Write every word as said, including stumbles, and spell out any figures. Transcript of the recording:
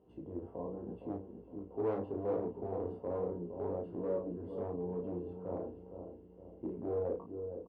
You did, Father, that you, you pour out your love upon us, Father, and you pour out your love in your Son, the Lord Jesus Christ. He's good.